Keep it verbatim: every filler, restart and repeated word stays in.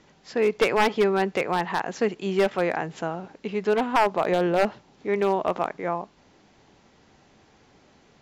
So you take one human, take one heart, so it's easier for you to answer. If you don't know how about your love, you know about your